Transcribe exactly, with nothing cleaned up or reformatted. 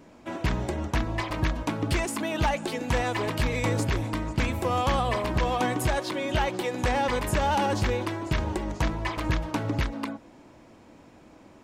Kiss me like you never kissed me before, boy. Touch me like you never touched me.